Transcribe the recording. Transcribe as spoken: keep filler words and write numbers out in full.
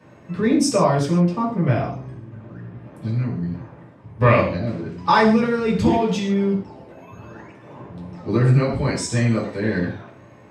Green Star is what I'm talking about. There's no green. Bro, I literally told you. Well, there's no point staying up there.